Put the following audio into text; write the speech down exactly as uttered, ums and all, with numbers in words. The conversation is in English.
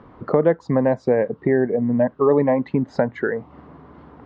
The Codex Manesse appeared in the early nineteenth century.